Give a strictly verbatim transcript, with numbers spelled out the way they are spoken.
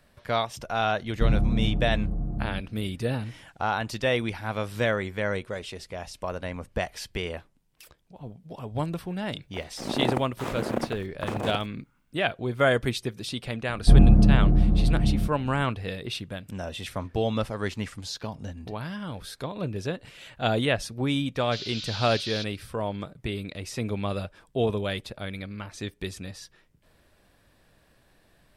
Podcast. Uh, you're joined with me, Ben. And me, Dan. Uh, and today we have a very, very gracious guest by the name of Beck Spear. What a, what a wonderful name. Yes. She is a wonderful person too. And um, yeah, we're very appreciative that she came down to Swindon town. She's not actually from round here, is she, Ben? No, she's from Bournemouth, originally from Scotland. Wow, Scotland, is it? Uh, yes, we dive into her journey from being a single mother all the way to owning a massive business.